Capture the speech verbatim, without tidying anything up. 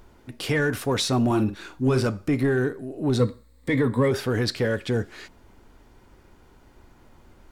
cared for someone was a bigger was a bigger growth for his character.